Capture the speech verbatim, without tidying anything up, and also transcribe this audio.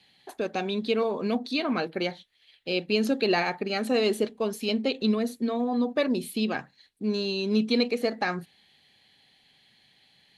pero también quiero, no quiero malcriar. Eh, pienso que la crianza debe ser consciente y no es, no, no permisiva, ni, ni tiene que ser tan